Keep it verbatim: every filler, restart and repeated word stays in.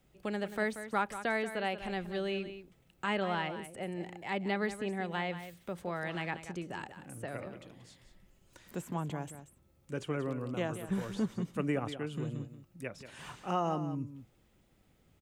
one of the first rock stars that I kind of really idolized, and I'd never seen her live before, and I got to do that. So the swan dress. That's what everyone remembers, yes. Of course, from the Oscars. When, yes. Um,